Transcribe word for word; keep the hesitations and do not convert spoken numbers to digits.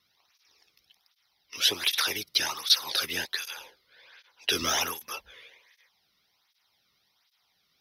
Nous sommes allés très vite car nous savons très bien que demain à l'aube,